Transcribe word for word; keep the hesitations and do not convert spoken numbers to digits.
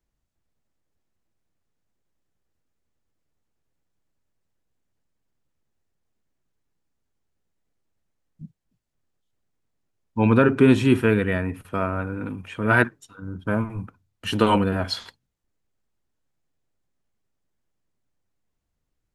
هو مدرب بي اس جي فاجر يعني، فمش واحد فاهم، مش ضامن اللي هيحصل.